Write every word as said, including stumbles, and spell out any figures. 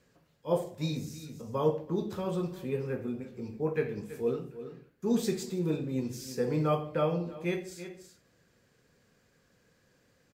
Of these, about two thousand three hundred will be imported in full, two hundred sixty will be in semi-knockdown kits,